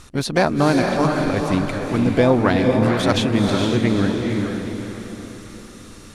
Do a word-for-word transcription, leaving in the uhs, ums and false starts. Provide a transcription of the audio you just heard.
It was about nine o'clock, I think, when the bell rang and he was ushered into the living room.